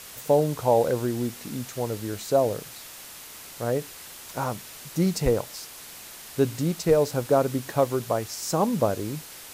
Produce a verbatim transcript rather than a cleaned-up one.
phone call every week to each one of your sellers, right? Um, details. The details have got to be covered by somebody